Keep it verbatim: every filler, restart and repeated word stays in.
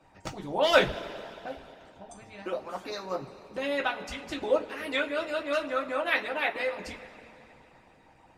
Ui dồi ôi. Đấy, không có cái gì tượng mà nó kêu luôn. D bằng chín trừ bốn. À nhớ nhớ nhớ nhớ nhớ nhớ này, nhớ này, D bằng chín.